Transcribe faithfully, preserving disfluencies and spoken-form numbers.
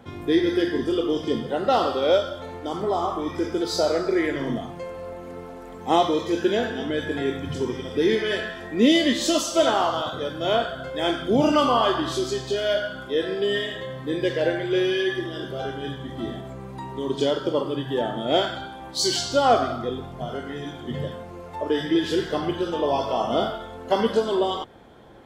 ദൈവത്തെ കുറിച്ചുള്ള ബോധ്യം. രണ്ടാമത്, നമ്മൾ ആ ബോധ്യത്തിന് സറണ്ടർ ചെയ്യണമെന്നാണ്. ആ ബോധ്യത്തിന് നമ്മെ തന്നെ ഏൽപ്പിച്ചു കൊടുക്കണം. ദൈവമേ, നീ വിശ്വസ്തനാണ് എന്ന് ഞാൻ പൂർണ്ണമായി വിശ്വസിച്ച് എന്നെ നിന്റെ കരങ്ങളിലേക്ക് ഞാൻ പരമേൽപ്പിക്കുകയാണ്. എന്നോട് ചേർത്ത് പറഞ്ഞിരിക്കുകയാണ്, സൃഷ്ടാവിങ്കൽ പരമേൽപ്പിക്കാൻ. അവിടെ ഇംഗ്ലീഷിൽ കമ്മിറ്റ് എന്നുള്ള വാക്കാണ്. കമ്മിറ്റ് എന്നുള്ള